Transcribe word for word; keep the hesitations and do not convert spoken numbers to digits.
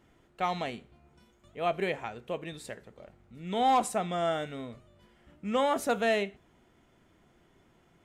Calma aí. Eu abri o errado, eu tô abrindo certo agora. Nossa, mano. Nossa, velho.